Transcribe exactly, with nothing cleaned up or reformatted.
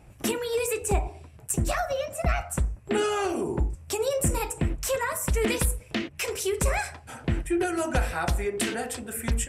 Can we use it to, to kill the internet? No! Can the internet kill us through this computer? Do you no longer have the internet in the future?